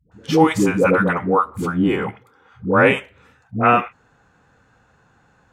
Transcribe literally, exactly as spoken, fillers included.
choices that are going to work for you, right? Um,